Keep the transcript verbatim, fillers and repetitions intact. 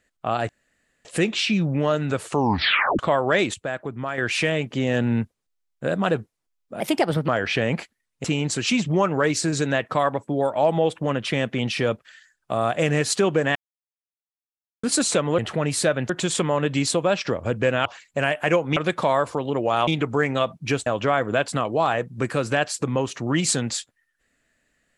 Uh, I think she won the first car race back with Meyer Shank in, that might have, I think that was with Meyer Shank. So she's won races in that car before, almost won a championship, uh, and has still been out. This is similar in twenty seventeen to Simona Di Silvestro, had been out. And I, I don't mean the car for a little while. I mean to bring up just L driver. That's not why, because that's the most recent